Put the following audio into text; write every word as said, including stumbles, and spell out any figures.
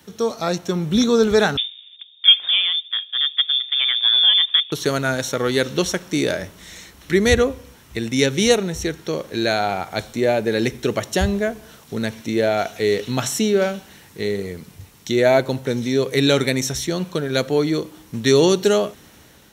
a este ombligo del verano. Se van a desarrollar dos actividades. Primero, el día viernes, ¿cierto?, la actividad de la electropachanga, una actividad eh, masiva eh, que ha comprendido en la organización con el apoyo de otro